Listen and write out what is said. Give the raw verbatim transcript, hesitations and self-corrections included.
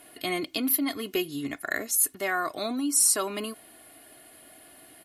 In an infinitely big universe, there are only so many